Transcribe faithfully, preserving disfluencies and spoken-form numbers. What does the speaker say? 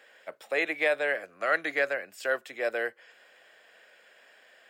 play together and learn together and serve together.